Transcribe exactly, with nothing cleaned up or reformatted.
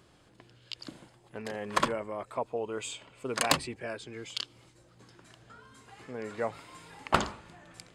And then you do have uh, cup holders for the backseat passengers. And there you go.